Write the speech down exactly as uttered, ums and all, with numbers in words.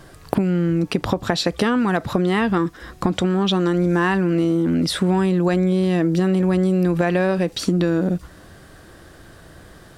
qu'on, qui est propre à chacun. Moi, la première, quand on mange un animal, on est, on est souvent éloigné, bien éloigné de nos valeurs et puis de,